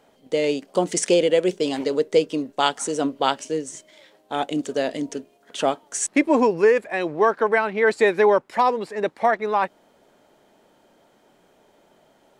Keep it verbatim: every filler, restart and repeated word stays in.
they confiscated everything, and they were taking boxes and boxes uh, into the into trucks. People who live and work around here say that there were problems in the parking lot.